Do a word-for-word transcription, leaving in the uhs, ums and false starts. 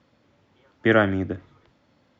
пирамида